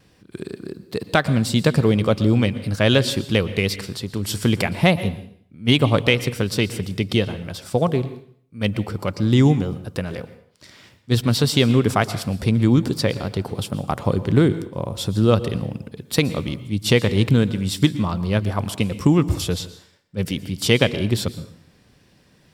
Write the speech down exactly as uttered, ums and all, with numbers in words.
der kan man sige, der kan du egentlig godt leve med en, en relativt lav datakvalitet. Du vil selvfølgelig gerne have en mega høj datakvalitet, fordi det giver dig en masse fordele, men du kan godt leve med, at den er lav. Hvis man så siger, at nu er det faktisk nogle penge, vi udbetaler, og det kunne også være nogle ret høje beløb, og så videre, det er nogle ting, og vi, vi tjekker det ikke nødvendigvis vildt meget mere. Vi har måske en approval-proces, men vi, vi tjekker det ikke sådan